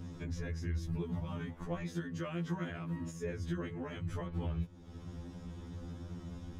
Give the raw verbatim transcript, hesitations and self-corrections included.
The Texas Blue Line Chrysler Dodge Ram says during Ram Truck Month,